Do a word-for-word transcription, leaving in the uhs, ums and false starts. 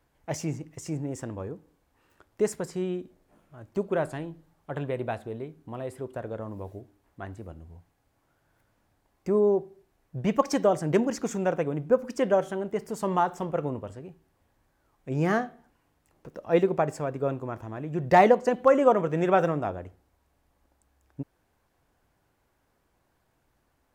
एसिनेसन भयो। त्यसपछि त्यो कुरा चाहिँ अटल बिहारी वाजपेयीले मलाई यसरी उपचार गराउनु भएको मान्छे भन्नुभयो। त्यो विपक्षी दलसँग डेमोक्रेसीको सुन्दरता के भने विपक्षी दलसँग त्यस्तो संवाद सम्पर्क हुनुपर्छ कि। यहाँ अहिलेको पार्टी सभापति गगन कुमार थामाले यो डायलग चाहिँ पहिले गर्नुपर्थ्यो निर्वाचनभन्दा अगाडि।